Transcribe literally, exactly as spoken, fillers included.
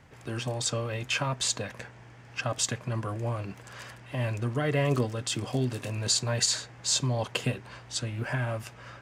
There's also a chopstick, chopstick number one. And the right angle lets you hold it in this nice small kit. So you have